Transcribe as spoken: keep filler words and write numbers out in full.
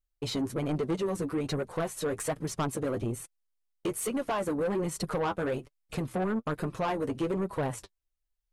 when individuals agree to requests or accept responsibilities. It signifies a willingness to cooperate, conform or comply with a given request,